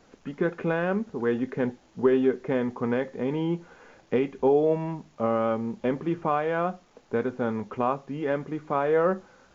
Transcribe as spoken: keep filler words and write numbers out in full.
speaker clamp where you can where you can connect any eight ohm um, amplifier. That is a Class D amplifier.